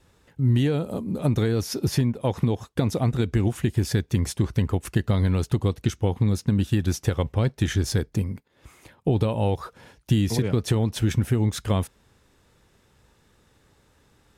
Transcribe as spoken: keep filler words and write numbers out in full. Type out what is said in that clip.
Mir, Andreas, sind auch noch ganz andere berufliche Settings durch den Kopf gegangen, als du gerade gesprochen hast, nämlich jedes therapeutische Setting. Oder auch die oh, Situation ja. zwischen Führungskraft